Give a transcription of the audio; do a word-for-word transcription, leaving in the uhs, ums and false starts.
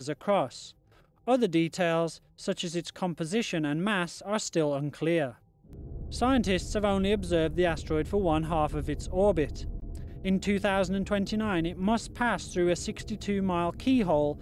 across. Other details, such as its composition and mass, are still unclear. Scientists have only observed the asteroid for one half of its orbit. In two thousand twenty-nine, it must pass through a sixty-two mile keyhole